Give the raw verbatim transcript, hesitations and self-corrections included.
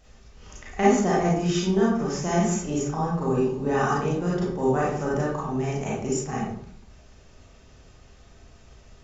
As the additional process is ongoing, we are unable to provide further comment at this time